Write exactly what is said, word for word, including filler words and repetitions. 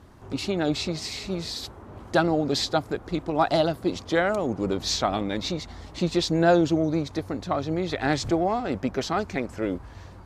You know, she's, she's done all the stuff that people like Ella Fitzgerald would have sung, and she's, she just knows all these different types of music, as do I, because I came through